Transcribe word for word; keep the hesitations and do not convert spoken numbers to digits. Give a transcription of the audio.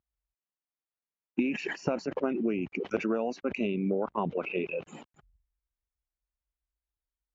Each subsequent week the drills became more complicated.